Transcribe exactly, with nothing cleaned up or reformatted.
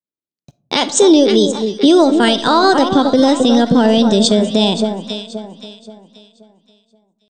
Absolutely, you will find all the popular Singaporean dishes there.